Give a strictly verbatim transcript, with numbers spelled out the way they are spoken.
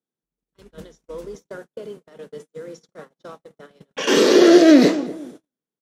I'm gonna slowly start getting better. This eerie scratch off in Diana.